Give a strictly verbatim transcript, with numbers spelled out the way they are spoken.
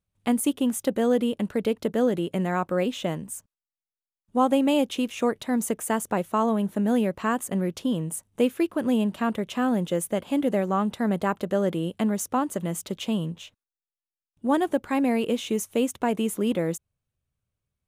and seeking stability and predictability in their operations. While they may achieve short-term success by following familiar paths and routines, they frequently encounter challenges that hinder their long-term adaptability and responsiveness to change. One of the primary issues faced by these leaders